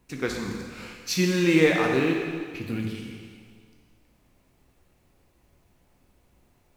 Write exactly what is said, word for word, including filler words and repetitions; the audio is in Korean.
것입니다. 진리의 아들 비둘기.